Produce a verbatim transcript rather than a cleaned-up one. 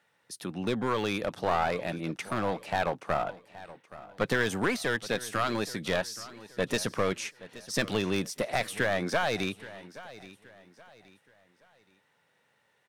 is to liberally apply an internal cattle prod. But there is research that strongly suggests that this approach simply leads to extra anxiety